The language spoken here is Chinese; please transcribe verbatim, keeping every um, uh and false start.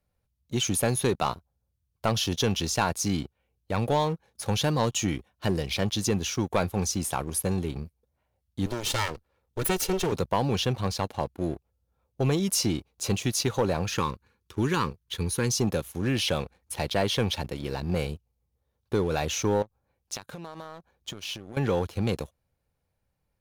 也许三岁吧。当时正值夏季，阳光从山毛榉和冷杉之间的树冠缝隙洒入森林。一路上，我在牵着我的保姆身旁小跑步，我们一起前去气候凉爽、土壤呈酸性的福日省采摘盛产的野蓝莓。对我来说，贾克妈妈就是温柔甜美的。